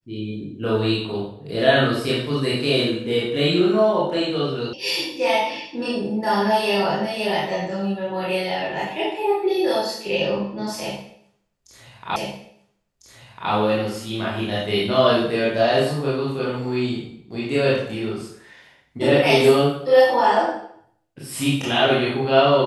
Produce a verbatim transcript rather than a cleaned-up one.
Sí, lo ubico. Eran los tiempos de qué, el de Play uno o Play dos, bro. Ya, mi no, no llegó no llega tanto mi memoria, la verdad. Creo que era Play dos, creo, no sé. Ah, bueno, sí, imagínate. No, de de verdad esos juegos fueron muy, muy divertidos. ¿Tú Mira que crees? yo, ¿Tú lo has jugado? sí, claro, yo he jugado